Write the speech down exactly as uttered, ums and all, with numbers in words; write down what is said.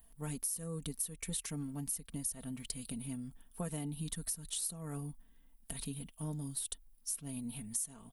Right so did Sir Tristram when sickness had undertaken him, for then he took such sorrow that he had almost slain himself.